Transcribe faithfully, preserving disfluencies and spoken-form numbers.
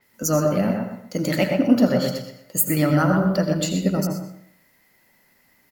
soll er den direkten Unterricht des Leonardo da Vinci genossen.